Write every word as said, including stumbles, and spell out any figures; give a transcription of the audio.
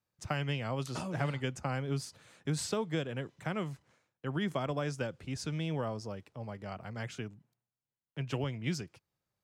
timing. I was just oh, having yeah. a good time. It was it was so good, and it kind of it revitalized that piece of me where I was like, oh my god, I'm actually enjoying music.